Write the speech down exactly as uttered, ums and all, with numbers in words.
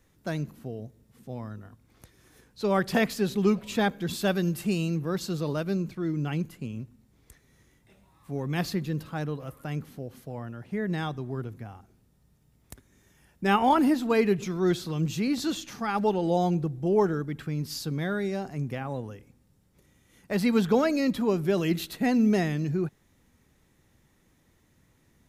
thankful foreigner. So our text is Luke chapter seventeen, verses eleven through nineteen, for a message entitled A Thankful Foreigner. Hear now the word of God. Now on his way to Jerusalem, Jesus traveled along the border between Samaria and Galilee. As he was going into a village, ten men who